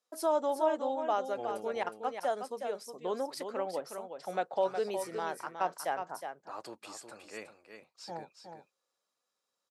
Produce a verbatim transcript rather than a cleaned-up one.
맞아. 너 말이 너무 맞아. 그 돈이 아깝지 않은 소비였어. 너는 혹시 그런 거 있어? 정말 거금이지만 아깝지 않다. 나도 비슷한 게 지금 지금